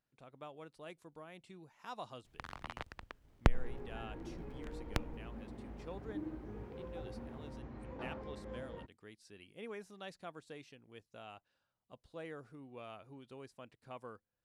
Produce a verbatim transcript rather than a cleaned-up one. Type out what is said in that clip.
talk about what it's like for Brian to have a husband. He married uh, two years ago, now has two children. I didn't know this, now lives in Annapolis, Maryland, a great city. Anyway, this is a nice conversation with uh, a player who uh, who is always fun to cover